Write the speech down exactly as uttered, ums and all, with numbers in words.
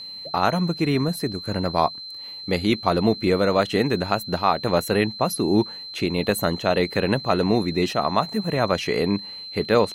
ආරම්භ කිරීම සිදු කරනවා. මෙහි පළමු පියවර වශයෙන් දෙදහස් දහඅට වසරෙන් පසු චීනයට සංචාරය කරන පළමු විදේශ අමාත්‍යවරයා වශයෙන් හෙට